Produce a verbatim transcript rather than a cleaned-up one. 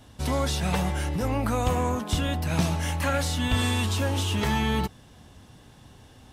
多少能够知道它是真实的。